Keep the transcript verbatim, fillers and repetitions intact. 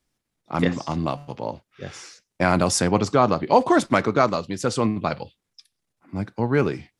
I'm yes. unlovable. Yes. And I'll say, well, does God love you? Oh, of course, Michael, God loves me. It says so in the Bible. I'm like, oh, really?